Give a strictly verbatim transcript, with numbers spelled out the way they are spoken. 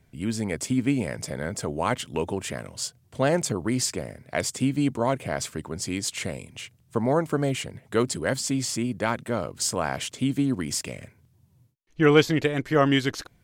using a T V antenna to watch local channels. Plan to rescan as T V broadcast frequencies change. For more information, go to f c c dot gov slash T V rescan. You're listening to N P R Music's